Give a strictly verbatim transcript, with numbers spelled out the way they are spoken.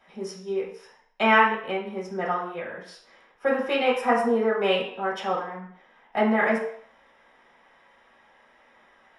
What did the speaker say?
his youth, and in his middle years. For the phoenix has neither mate nor children, and there is